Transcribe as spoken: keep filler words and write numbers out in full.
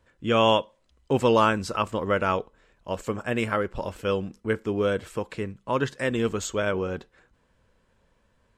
Your other lines that I've not read out or from any Harry Potter film with the word fucking or just any other swear word.